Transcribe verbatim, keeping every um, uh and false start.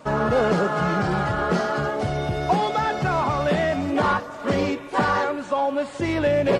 Oh, my darling, knock three times on the ceiling.